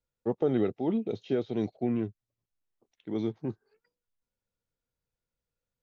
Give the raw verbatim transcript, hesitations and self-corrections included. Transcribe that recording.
Ropa en Liverpool, las chidas son en junio. ¿Qué pasó?